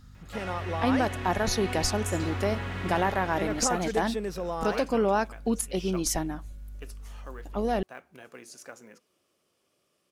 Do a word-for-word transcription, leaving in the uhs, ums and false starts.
Hainbat arrazoik azaltzen dute, Galarragaren esanetan, protokoloak utz egin izana. Hau da,